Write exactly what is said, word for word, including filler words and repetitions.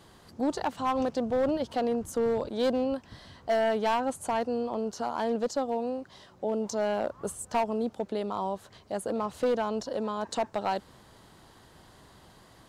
Gute Erfahrung mit dem Boden. Ich kenne ihn zu jeden äh, Jahreszeiten und äh, allen Witterungen und äh, es tauchen nie Probleme auf. Er ist immer federnd, immer top bereit.